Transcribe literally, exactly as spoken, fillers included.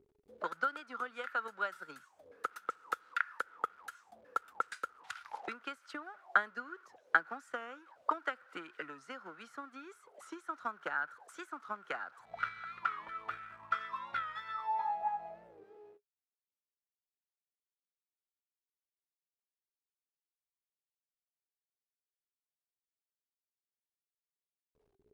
pour donner du relief à vos boiseries. Une question, un doute, un conseil? Contactez le zéro huit cent dix, six cent trente-quatre, six cent trente-quatre.